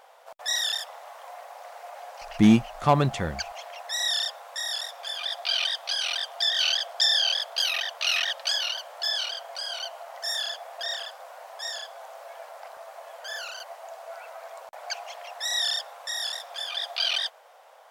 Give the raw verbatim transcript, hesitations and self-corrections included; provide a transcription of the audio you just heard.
B. Comintern.